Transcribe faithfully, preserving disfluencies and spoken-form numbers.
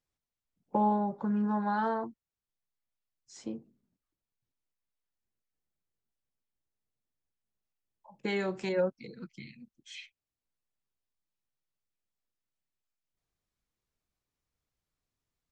O con mi mamá, sí. Ok, ok, ok, ok.